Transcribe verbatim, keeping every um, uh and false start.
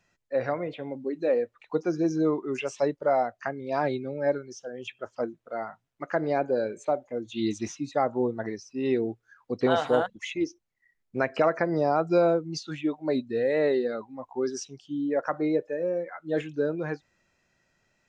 É, realmente é uma boa ideia, porque quantas vezes eu, eu já saí para caminhar e não era necessariamente para fazer para uma caminhada, sabe, aquela de exercício, ah, vou emagrecer ou, ou tenho um Aham. foco X. Naquela caminhada me surgiu alguma ideia, alguma coisa assim que eu acabei até me ajudando a